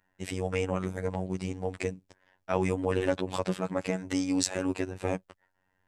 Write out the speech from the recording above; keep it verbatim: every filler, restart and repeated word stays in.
في يومين ولا حاجة موجودين ممكن، أو يوم وليلة تقوم خاطف لك مكان دي يوز حلو كده، فاهم؟